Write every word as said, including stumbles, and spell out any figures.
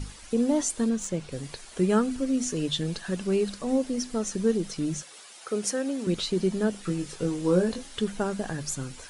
In less than a second, the young police agent had waived all these possibilities, concerning which he did not breathe a word to Father Absinthe.